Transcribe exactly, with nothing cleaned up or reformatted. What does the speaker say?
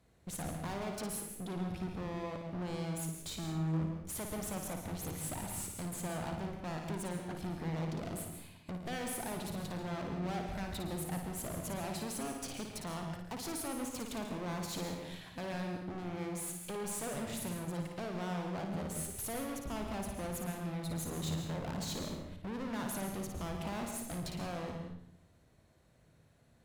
So I like just giving people ways to set themselves up for success. And so I think that these are a few great ideas. And first, I just want to talk about what prompted this episode. So I actually saw TikTok. I actually saw this TikTok last year around New Year's. It was so interesting. I was like, oh wow, I love this. Starting this podcast was my New Year's resolution for last year. We did not start this podcast until